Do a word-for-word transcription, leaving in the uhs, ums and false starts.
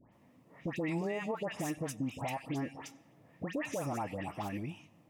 If we live with a sense of detachment, this doesn't identify me.